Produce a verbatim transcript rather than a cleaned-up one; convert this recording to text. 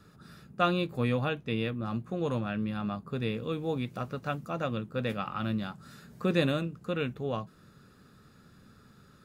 땅이 고요할 때에 남풍으로 말미암아 그대의 의복이 따뜻한 까닭을 그대가 아느냐. 그대는 그를 도와